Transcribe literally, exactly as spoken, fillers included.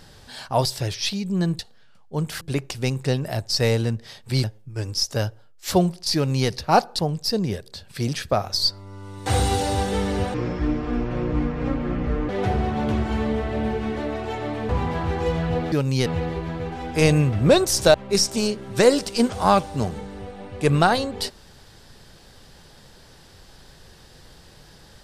aus verschiedenen und Blickwinkeln erzählen, wie Münster funktioniert hat, funktioniert. Viel Spaß! In Münster ist die Welt in Ordnung. Gemeint